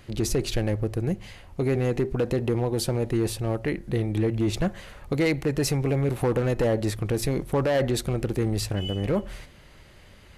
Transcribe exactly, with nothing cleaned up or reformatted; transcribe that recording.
చేస్తే ఎక్స్టెండ్ అయిపోతుంది. ఓకే, నేనైతే ఇప్పుడైతే డెమో కోసం అయితే చేస్తున్నా కాబట్టి నేను డిలీట్ చేసిన. ఓకే, ఇప్పుడైతే సింపుల్గా మీరు ఫోటోని అయితే యాడ్ చేసుకుంటారు. ఫోటో యాడ్ చేసుకున్న తర్వాత ఏం చేస్తారంటే మీరు